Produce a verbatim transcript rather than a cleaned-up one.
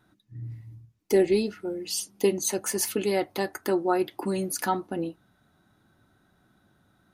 The Reavers then successfully attack the White Queen's company.